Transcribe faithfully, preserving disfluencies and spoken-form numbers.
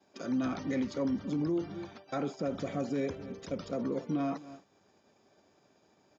ጥዕና ገሊጾም ዝብሉ ኣርስታት ዝሓዘ ጸብጻብ ልኡኽና